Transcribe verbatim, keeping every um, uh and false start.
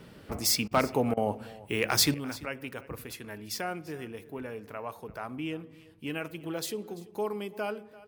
participar como eh, haciendo unas prácticas profesionalizantes de la Escuela del Trabajo también, y en articulación con Cormetal